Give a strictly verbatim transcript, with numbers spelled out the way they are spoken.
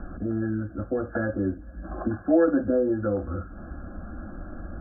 is, the fourth fact is, before the day is over.